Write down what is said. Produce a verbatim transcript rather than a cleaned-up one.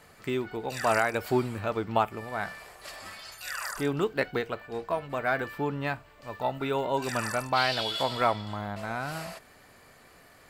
Kill của con Brider Full hơi bị mệt luôn các bạn. Kill nước đặc biệt là của con Brider Full nha. Và con Bio Augment Vampire là một con rồng mà nó